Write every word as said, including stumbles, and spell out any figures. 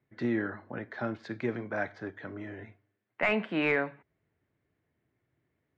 dear when it comes to giving back to the community. Thank you.